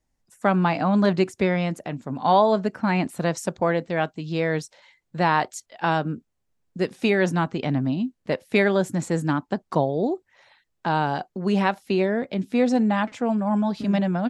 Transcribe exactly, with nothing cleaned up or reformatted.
from my own lived experience and from all of the clients that I've supported throughout the years that, um, that fear is not the enemy, that fearlessness is not the goal. Uh, we have fear, and fear is a natural, normal human emotion.